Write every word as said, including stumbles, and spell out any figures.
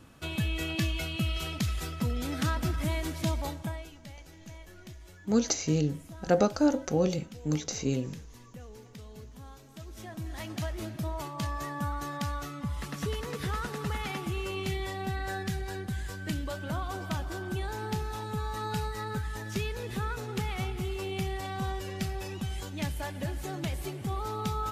Мультфильм Робокар Поли мультфильм.